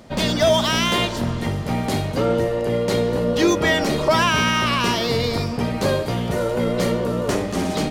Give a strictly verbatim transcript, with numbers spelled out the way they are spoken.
In your eyes, you've been crying.